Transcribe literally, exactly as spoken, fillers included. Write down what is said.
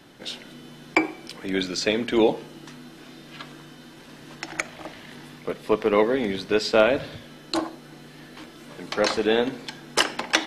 We use the same tool, but flip it over, use this side, and press it in.